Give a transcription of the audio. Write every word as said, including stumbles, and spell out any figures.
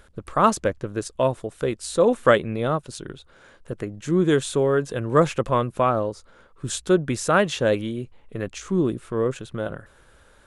The prospect of this awful fate so frightened the officers that they drew their swords and rushed upon Files, who stood beside Shaggy in a truly ferocious manner.